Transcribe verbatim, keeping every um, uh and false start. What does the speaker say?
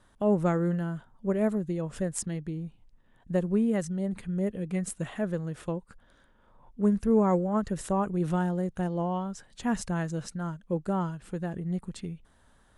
O Varuna, whatever the offense may be, that we as men commit against the heavenly folk, when through our want of thought we violate thy laws, chastise us not, O God, for that iniquity.